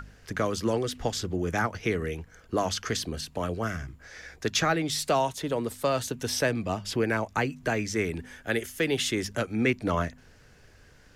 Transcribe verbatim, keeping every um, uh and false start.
to go as long as possible without hearing Last Christmas by Wham. The challenge started on the first of December, so we're now eight days in, and it finishes at midnight